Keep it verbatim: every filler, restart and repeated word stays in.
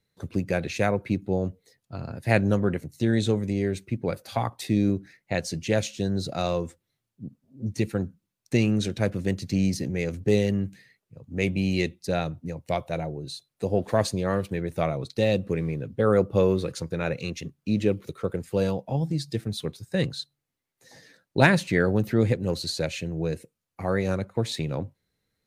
Complete Guide to Shadow People. Uh, I've had a number of different theories over the years. People I've talked to had suggestions of different things or type of entities it may have been. You know, maybe it, um, you know, thought that I was, the whole crossing the arms, maybe it thought I was dead, putting me in a burial pose, like something out of ancient Egypt with a crook and flail, all these different sorts of things. Last year, I went through a hypnosis session with Ariana Corsino,